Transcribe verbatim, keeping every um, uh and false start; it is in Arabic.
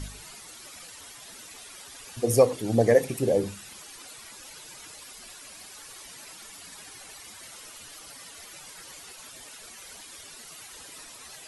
بالظبط، ومجالات كتير قوي.